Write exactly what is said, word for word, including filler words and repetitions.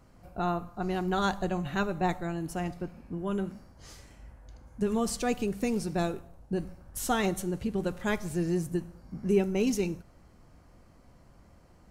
Uh, I mean, I'm not, I don't have a background in science, but one of the most striking things about the science and the people that practice it is the, the amazing